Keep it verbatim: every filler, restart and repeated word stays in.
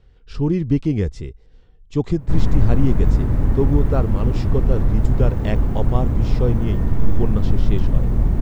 শরীর বেঁকে গেছে, চোখের দৃষ্টি হারিয়ে গেছে, তবুও তার মানসিকতার ঋজুতার এক অপার বিস্ময় নিয়েই উপন্যাসের শেষ হয়।